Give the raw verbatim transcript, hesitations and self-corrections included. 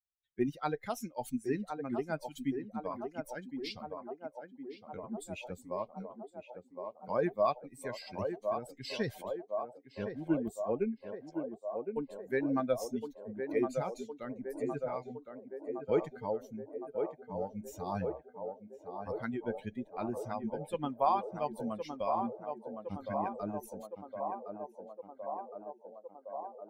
Wenn nicht alle Kassen offen sind, alle man länger zwischen Minuten warten, geht es ein Gutschein. Da lohnt sich das Warten. Weil Warten ist ja schlecht für das Geschäft. Der Rubel muss rollen. Und wenn man das nicht Geld hat, dann gibt es diese Tage, heute kaufen, morgen zahlen. Man kann ja über Kredit alles haben. Warum soll man warten? Warum soll man sparen? Man kann ja alles.